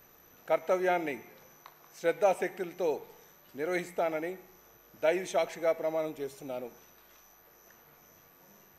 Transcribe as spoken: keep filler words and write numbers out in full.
కర్తవ్యాన్ని శ్రద్ధాశక్తులతో నిర్వహిస్తానని దైవ సాక్షిగా ప్రమాణం చేస్తున్నాను.